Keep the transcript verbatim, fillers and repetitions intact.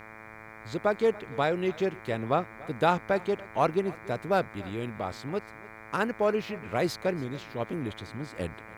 زٕ پاکٮ۪ٹ باے nature quinoa تہٕ دہہ پاکٮ۪ٹ آرگینِک تتوا بِریانی باسمَت ان پالِشڈ رایس کَر میٲنِس شاپنگ لسٹَس منٛز ایڈ۔